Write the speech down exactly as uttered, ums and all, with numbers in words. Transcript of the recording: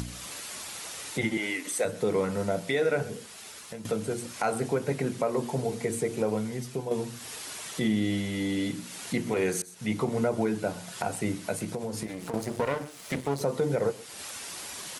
y se atoró en una piedra. Entonces, haz de cuenta que el palo como que se clavó en mi estómago y, y pues di como una vuelta, así, así como si, como si fuera tipo salto en garrote.